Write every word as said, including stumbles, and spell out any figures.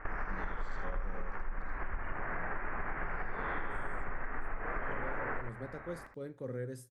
Los MetaQuest pueden correr